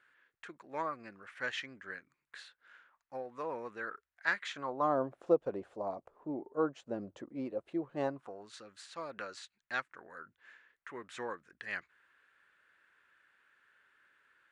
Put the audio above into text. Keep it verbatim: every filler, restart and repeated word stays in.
took long and refreshing drinks, although their action alarmed Flippity-Flop, who urged them to eat a few handfuls of sawdust afterward to absorb the damp.